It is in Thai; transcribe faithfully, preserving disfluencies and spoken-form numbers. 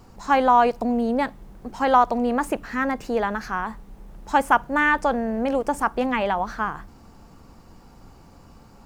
พลอยรออยู่ตรงนี้เนี่ยพลอยรอตรงนี้มาสิบห้านาทีแล้วนะคะพลอยซับหน้าจนไม่รู้จะซับยังไงแล้วอะค่ะ